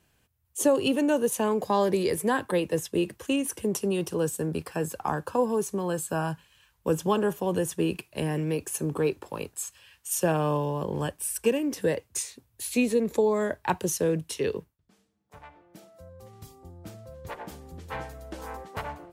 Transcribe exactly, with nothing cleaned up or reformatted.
So even though the sound quality is not great this week, please continue to listen because our co-host Melissa was wonderful this week and makes some great points. So let's get into it. Season four, episode two.